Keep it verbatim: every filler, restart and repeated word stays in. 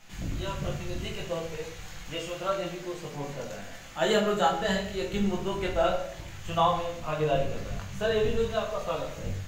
यह प्रतिनिधि के तौर पे यशोधरा देवी को सपोर्ट कर रहे हैं। आइए हम लोग जानते हैं कि ये किन मुद्दों के तहत चुनाव में भागीदारी कर रहे हैं। सर एबी न्यूज़ में आपका स्वागत है।